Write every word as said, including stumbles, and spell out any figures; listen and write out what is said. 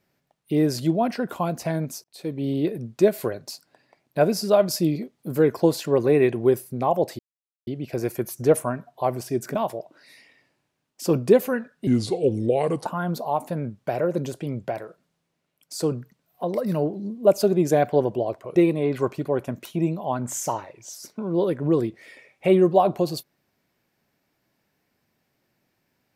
is you want your content to be different. Now this is obviously very closely related with novelty, because if it's different, obviously it's novel. So different is a lot of times often better than just being better. So, you know, let's look at the example of a blog post. Day and age where people are competing on size. Like really, hey, your blog post is